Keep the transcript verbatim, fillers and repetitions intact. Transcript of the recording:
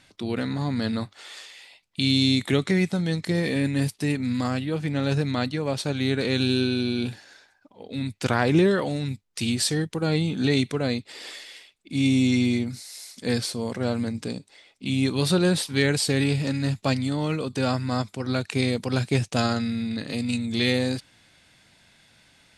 octubre más o menos. Y creo que vi también que en este mayo, a finales de mayo, va a salir el, un tráiler o un teaser por ahí, leí por ahí. Y eso realmente. ¿Y vos solés ver series en español o te vas más por la que, por las que están en inglés?